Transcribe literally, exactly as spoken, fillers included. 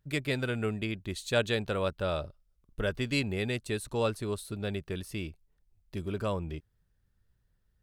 ఆరోగ్య కేంద్రం నుండి డిశ్చార్జ్ అయిన తర్వాత ప్రతిదీ నేనే చేసుకోవాల్సి వస్తుందని తెలిసి దిగులుగా ఉంది.